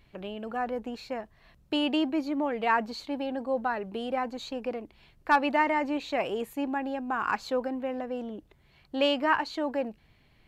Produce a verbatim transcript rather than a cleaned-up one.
Renuka Ratheesh, P D Bijimol, Rajashree Venugopal, B Rajasekharan, Kavitha Rajesh, A C Maniyamma, Ashokan Vellavelil, Lekha Ashokan,